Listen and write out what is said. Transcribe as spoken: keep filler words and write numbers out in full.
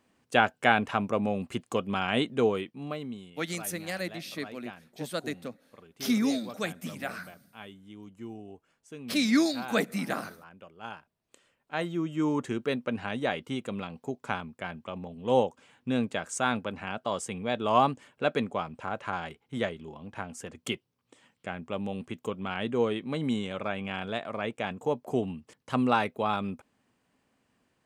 จากการทำประมงผิดกฎหมายโดยไม่มีรายงานและไร้การควบคุมหรือที่เรียกว่าการประมงแบบ ไอ ยู ยู ซึ่งมีมูลค่าล้านดอลลาร์ ไอ ยู ยู ถือเป็นปัญหาใหญ่ที่กำลังคุกคามการประมงโลกเนื่องจากสร้างปัญหาต่อสิ่งแวดล้อมและเป็นความท้าทายใหญ่หลวงทางเศรษฐกิจการประมงผิดกฎหมายโดยไม่มีรายงานและไร้การควบคุมทำลายความ